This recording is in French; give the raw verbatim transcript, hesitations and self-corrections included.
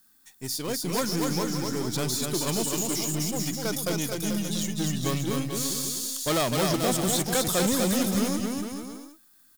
Et c'est vrai que moi, je, moi, je, moi j'insiste vraiment sur ce cheminement des quatre années deux mille dix-huit deux mille vingt-deux. Voilà, moi je pense que ces quatre années, on est